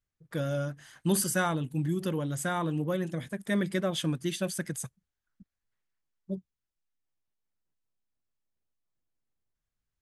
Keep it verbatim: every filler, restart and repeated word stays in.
ك- نص ساعة على الكمبيوتر ولا ساعة على الموبايل، انت محتاج تعمل كده علشان ما تلاقيش نفسك اتسحبت.